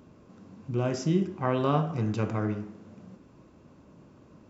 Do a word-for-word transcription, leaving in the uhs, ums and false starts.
Blaise Arla and Jabari